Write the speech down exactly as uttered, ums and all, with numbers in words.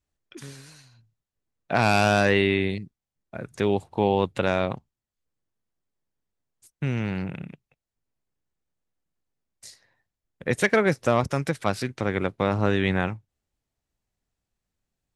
Ay, a ver, te busco otra. Hmm, Esta creo que está bastante fácil para que la puedas adivinar.